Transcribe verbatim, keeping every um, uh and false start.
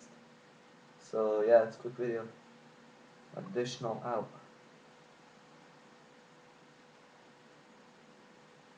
So yeah, it's a quick video. Additional out.